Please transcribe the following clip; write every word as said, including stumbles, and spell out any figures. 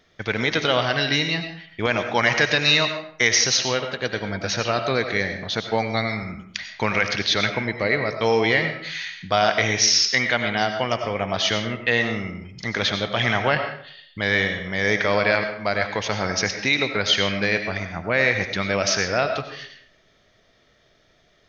Me permite trabajar en línea y bueno, con este he tenido esa suerte que te comenté hace rato de que no se pongan con restricciones con mi país, va todo bien, va, es encaminada con la programación en, en creación de páginas web. Me, de- me he dedicado a varias, varias cosas de ese estilo, creación de páginas web, gestión de base de datos.